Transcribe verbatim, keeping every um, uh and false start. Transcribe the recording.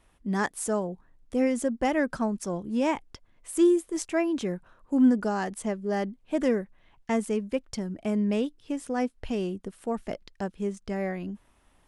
Not so. There is a better counsel yet. Seize the stranger whom the gods have led hither as a victim, and make his life pay the forfeit of his daring.